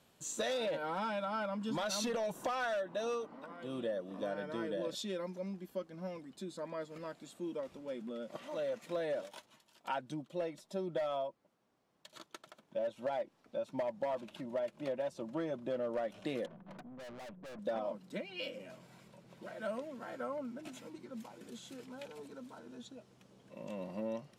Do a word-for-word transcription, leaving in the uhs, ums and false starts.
Saying, all right, all right, I'm just my I'm, shit on fire, dude. Right, do that, we gotta right, do right. that. Well, shit, I'm, I'm gonna be fucking hungry too, so I might as well knock this food out the way, blood. Player, player. I do plates too, dog. That's right. That's my barbecue right there. That's a rib dinner right there. You don't like that, dog? Oh, damn. Right on, right on. Let me, let me get a bite of this shit, man. Let me get a bite of this shit. Uh huh.